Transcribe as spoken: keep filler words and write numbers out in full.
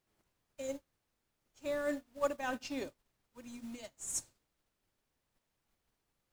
And Karen, what about you? What do you miss?